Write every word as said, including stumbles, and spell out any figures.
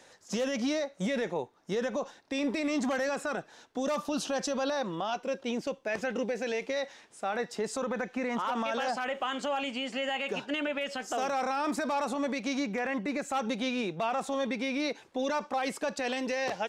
ये देखिए, ये देखो, ये देखो तीन तीन इंच बढ़ेगा सर, पूरा फुल स्ट्रेचेबल है। मात्र तीन सौ पैंसठ रुपए से लेके साढ़े छह सौ रुपए तक की रेंज का माल है। साढ़े पांच सौ वाली जीन्स ले जाके कितने में बेच सकता हूं सर? आराम से बारह सौ में बिकेगी, गारंटी के साथ बिकेगी, बारह सौ में बिकेगी। पूरा प्राइस का चैलेंज है।